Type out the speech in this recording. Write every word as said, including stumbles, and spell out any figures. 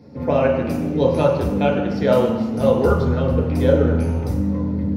product and we'll touch it. Patrick can see how, it's, how it works and how it's put together.